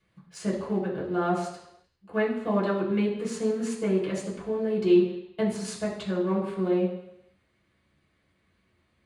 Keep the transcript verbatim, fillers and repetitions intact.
said Corbett at last. Gwen thought I would make the same mistake as the poor lady and suspect her wrongfully.